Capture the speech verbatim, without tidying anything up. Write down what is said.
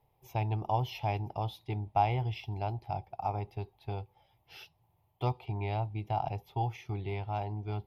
Nach seinem Ausscheiden aus dem Bayerischen Landtag arbeitete Stockinger wieder als Hochschullehrer in Würzburg.